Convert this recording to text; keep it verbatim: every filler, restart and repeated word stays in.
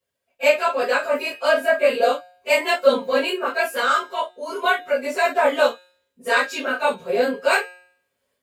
एका पदा खातीर अर्ज केल्लो तेन्ना कंपनीन म्हाका सामको उर्मट प्रतिसाद धाडलो, जाची म्हाका भयंकर